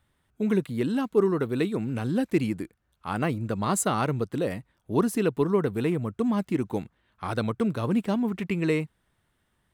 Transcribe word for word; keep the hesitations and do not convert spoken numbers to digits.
உங்களுக்கு எல்லா பொருளோட விலையும் நல்லா தெரியுது, ஆனா இந்த மாச ஆரம்பத்துல ஒரு சில பொருளோட விலைய மட்டும் மாத்திருக்கோம், அத மட்டும் கவனிக்காம விட்டுட்டீங்களே!